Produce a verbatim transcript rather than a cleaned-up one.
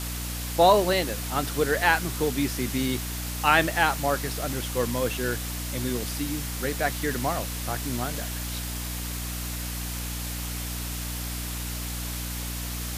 Follow Landon on Twitter at McCoolBCB. I'm at Marcus underscore Mosher, and we will see you right back here tomorrow talking linebackers.